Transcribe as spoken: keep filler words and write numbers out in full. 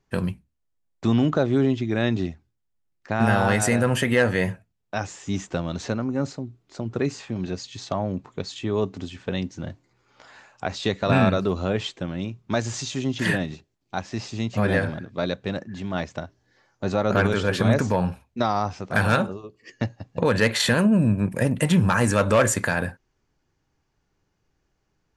Filme. Tu nunca viu Gente Grande? Não, esse ainda não Cara, cheguei a ver. assista, mano. Se eu não me engano, são, são três filmes. Eu assisti só um, porque eu assisti outros diferentes, né? Assisti aquela hora Hum, do Rush também. Mas assiste o Gente Grande. Assiste Gente Grande, mano. olha, Vale a pena demais, tá? Mas a hora a do hora do Rush, tu Rush é muito conhece? bom. Nossa, tá Aham. maluco. Pô, Jack Chan é, é demais, eu adoro esse cara.